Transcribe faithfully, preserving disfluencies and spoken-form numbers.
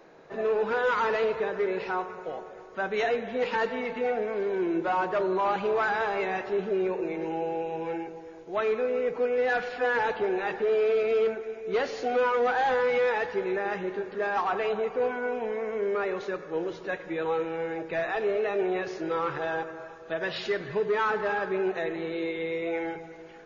نتلوها عليك بالحق فبأي حديث بعد الله وآياته يؤمنون ويل لكل أفاك أثيم يسمع آيات الله تتلى عليه ثم يصر مستكبرا كأن لم يسمعها فبشره بعذاب أليم.